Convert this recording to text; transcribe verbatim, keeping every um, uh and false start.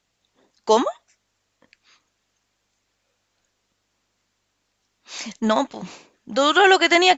¿Cómo? No, pues. Duró lo que tenía